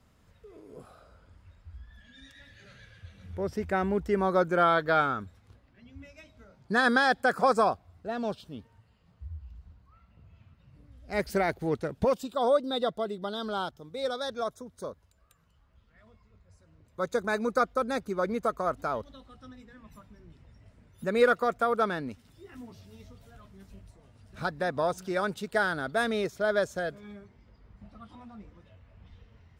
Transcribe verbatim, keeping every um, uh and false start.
Poszikám, muti maga drágám. Menjünk még egyből? Nem, mehettek haza, lemosni. Extrák volt. Poszika, hogy megy a palikba? Nem látom. Béla, vedd le a cuccot. Vagy csak megmutattad neki, vagy mit akartál ott? Oda akartam menni, de nem akart menni. De miért akartál oda menni? Lemosni és ott lerakni a cuccot. Hát de baszki, Ancsikánál, bemész, leveszed. Ö, mit akartam mondani?